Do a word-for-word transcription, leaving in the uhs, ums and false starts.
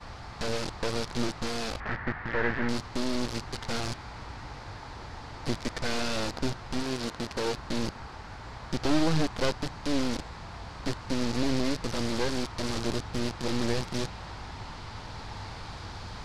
ela, ela começou a se história de motivos e ficar, e ficar confusa, pensar assim. Então ela retrata esse, esse momento da mulher, esse amadurecimento da mulher,